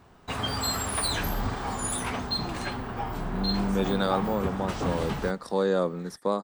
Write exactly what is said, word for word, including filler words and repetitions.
Mais généralement, le match aurait été incroyable, n'est-ce pas?